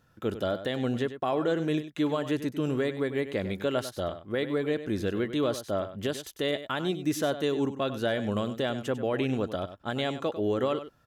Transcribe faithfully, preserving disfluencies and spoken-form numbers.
करता तें म्हणजे पावडर मिल्क किंवा जे तितूंत वेगवेगळे कॅमिकल आसता, वेगवेगळे प्रिझर्वेटिव्ह आसता, जस्ट ते आनीक दिसा ते उरपाक जाय म्हुणोन ते आमच्या बॉडीन वता आनी आमकां ओव्हरऑल